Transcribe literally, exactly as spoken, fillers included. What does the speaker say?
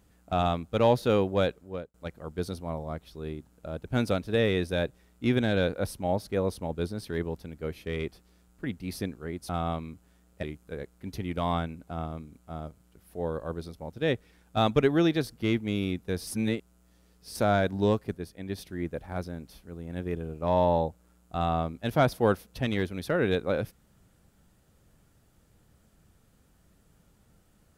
Um, but also what, what like our business model actually uh, depends on today is that even at a, a small scale, a small business, you're able to negotiate pretty decent rates um, and uh, continued on um, uh, for our business model today. Um, but it really just gave me this side look at this industry that hasn't really innovated at all. Um, and fast forward ten years when we started it, like